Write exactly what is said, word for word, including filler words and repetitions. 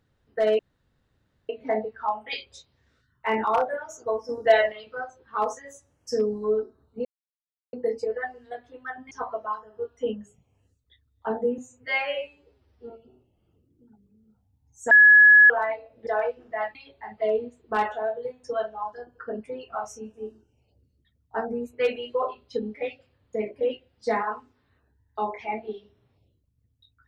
they can become rich, and others go to their neighbors' houses to give the children lucky money, talk about the good things. On this day, some like enjoying that day and days by traveling to another country or city. On this day, people eat chum cake, cake, jam, or candy.